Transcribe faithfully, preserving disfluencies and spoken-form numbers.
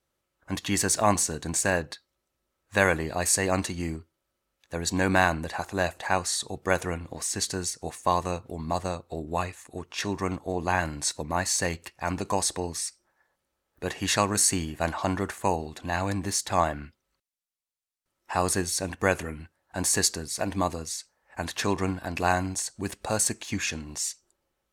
And Jesus answered and said, Verily I say unto you, there is no man that hath left house or brethren or sisters or father or mother or wife or children or lands for my sake and the gospel's, but he shall receive an hundredfold now in this time, houses and brethren and sisters and mothers and children and lands with persecutions,